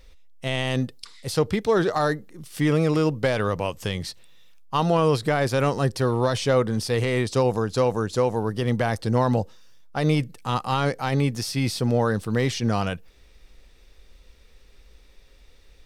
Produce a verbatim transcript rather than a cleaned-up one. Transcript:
And so people are, are feeling a little better about things. I'm one of those guys, I don't like to rush out and say, hey, it's over, it's over, it's over, we're getting back to normal. I need uh, I, I need to see some more information on it.